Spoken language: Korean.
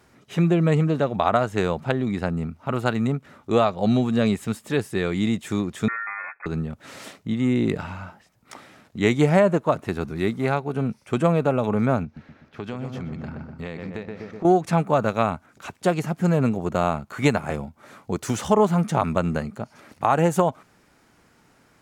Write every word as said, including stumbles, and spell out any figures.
힘들면 힘들다고 말하세요. 팔육이사님. 하루살이님. 의학 업무 분장이 있으면 스트레스예요. 일이 주, 주거든요. 일이 아, 얘기해야 될 것 같아요. 저도. 얘기하고 좀 조정해달라고 그러면 조정해 줍니다. 예, 근데 꼭 참고 하다가 갑자기 사표 내는 것보다 그게 나아요. 두 서로 상처 안 받는다니까. 말해서